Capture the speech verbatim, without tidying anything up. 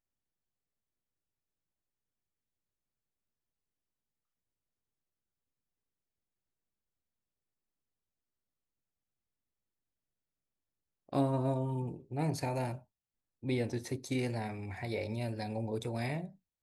Ờ, nói làm sao ta? Bây giờ tôi sẽ chia làm hai dạng nha, là ngôn ngữ châu Á